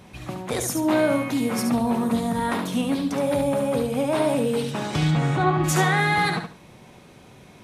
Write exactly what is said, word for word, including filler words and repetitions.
This world gives more than I can take. Sometimes